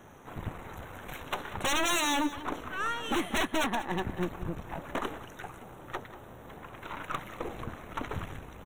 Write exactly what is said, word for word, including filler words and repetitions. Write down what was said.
Turn around. Hi.